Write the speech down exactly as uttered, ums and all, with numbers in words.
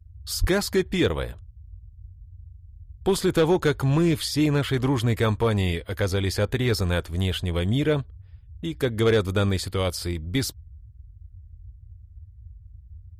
Сказка первая. После того, как мы всей нашей дружной компанией оказались отрезаны от внешнего мира и, как говорят в данной ситуации, без